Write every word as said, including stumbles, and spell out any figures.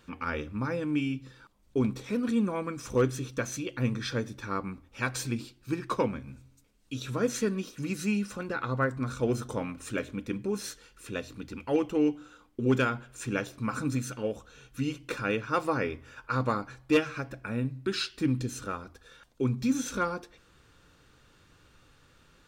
iMiami und Henry Norman freut sich, dass Sie eingeschaltet haben. Herzlich willkommen. Ich weiß ja nicht, wie Sie von der Arbeit nach Hause kommen. Vielleicht mit dem Bus, vielleicht mit dem Auto oder vielleicht machen Sie es auch wie Kai Hawaii. Aber der hat ein bestimmtes Rad. Und dieses Rad